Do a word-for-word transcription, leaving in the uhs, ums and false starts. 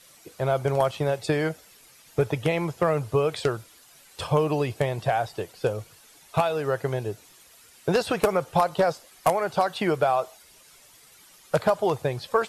and I've been watching that too. But the Game of Thrones books are totally fantastic, so highly recommended. And this week on the podcast, I want to talk to you about a couple of things. First